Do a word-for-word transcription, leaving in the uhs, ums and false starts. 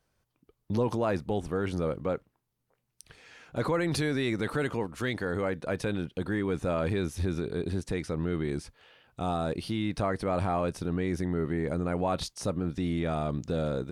localized both versions of it. But according to the the critical drinker, who I, I tend to agree with uh, his his his takes on movies, uh, he talked about how it's an amazing movie. And then I watched some of the um, the